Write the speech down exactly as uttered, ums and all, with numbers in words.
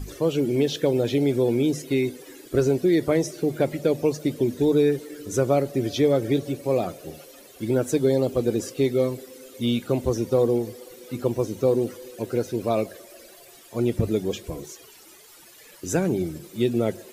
Tworzył i mieszkał na ziemi wołomińskiej, prezentuje Państwu kapitał polskiej kultury zawarty w dziełach wielkich Polaków, Ignacego Jana Paderewskiego i kompozytorów, i kompozytorów okresu walk o niepodległość Polski. Zanim jednak